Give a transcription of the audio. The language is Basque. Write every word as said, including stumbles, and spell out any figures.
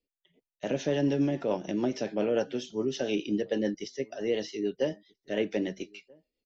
Erreferendumeko emaitzak baloratuz, buruzagi independentistek adierazi dute garaipenetik.